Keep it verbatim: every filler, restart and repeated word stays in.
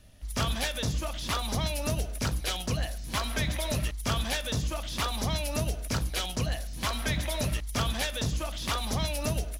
I'm heavy structure, I'm hung low, I'm blessed. I'm big boned. I'm heavy structure, I'm hung low, I'm blessed. I'm big boned. I'm heavy structure, I'm hung low.